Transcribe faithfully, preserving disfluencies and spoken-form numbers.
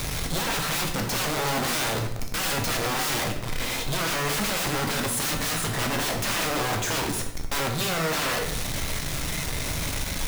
You don't have to tell me why. I'm telling you. You are not listening to the South Africa without telling your truth. And you know it.